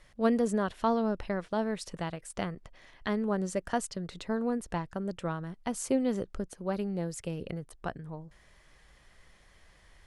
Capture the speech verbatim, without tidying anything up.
One does not follow a pair of lovers to that extent, and one is accustomed to turn one's back on the drama as soon as it puts a wedding nosegay in its buttonhole.